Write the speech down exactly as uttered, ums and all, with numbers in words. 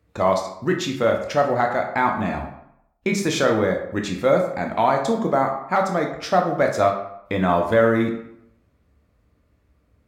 Cast Richie Firth Travel Hacker out now. It's the show where Richie Firth and I talk about how to make travel better in our very